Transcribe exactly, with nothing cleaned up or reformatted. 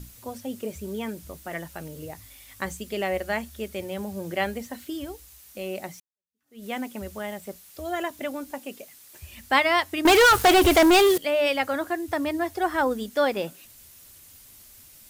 cosas y crecimiento para la familia. Así que la verdad es que tenemos un gran desafío. Eh, así que, Yana, que me puedan hacer todas las preguntas que quieran. Para, primero, para que también eh, la conozcan también nuestros auditores.